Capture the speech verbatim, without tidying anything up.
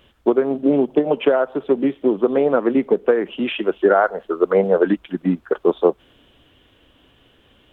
In v tem času se v bistvu zamenja veliko, v tej hiši v Sirarni se zamenja veliko ljudi, ker to so